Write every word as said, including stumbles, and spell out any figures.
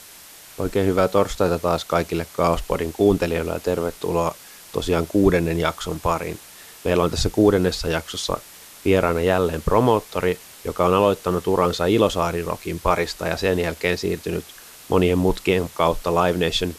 Oikein hyvää torstaita taas kaikille Kaospodin kuuntelijoille ja tervetuloa tosiaan kuudennen jakson pariin. Meillä on tässä kuudennessa jaksossa vieraana jälleen promoottori, joka on aloittanut uransa Ilosaari Rockin parista ja sen jälkeen siirtynyt monien mutkien kautta Live Nation